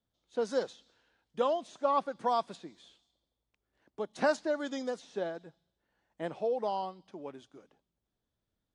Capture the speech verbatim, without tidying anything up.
It says this, don't scoff at prophecies, but test everything that's said and hold on to what is good.